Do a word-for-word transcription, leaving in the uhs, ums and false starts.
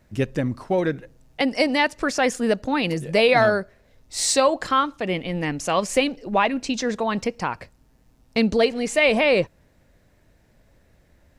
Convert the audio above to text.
get them quoted. And and that's precisely the point, is they are yeah. so confident in themselves. Same. Why do teachers go on TikTok and blatantly say, hey,